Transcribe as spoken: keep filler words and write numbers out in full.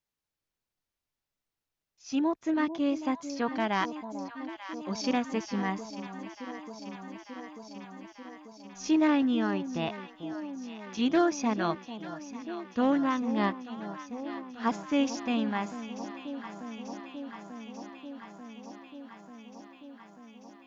下妻警察署からお知らせします。市内において自動車の盗難が発生しています。